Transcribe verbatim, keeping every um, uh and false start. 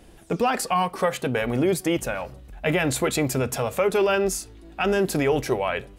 The blacks are crushed a bit and we lose detail. Again, switching to the telephoto lens, and then to the ultra-wide.